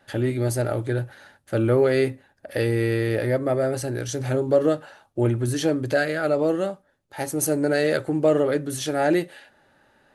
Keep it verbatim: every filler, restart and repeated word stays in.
خليجي مثلا او كده. فاللي هو ايه، إيه، اجمع بقى مثلا قرشين حلوين بره، والبوزيشن بتاعي انا بره، بحيث مثلا ان انا ايه اكون بره بقيت بوزيشن عالي.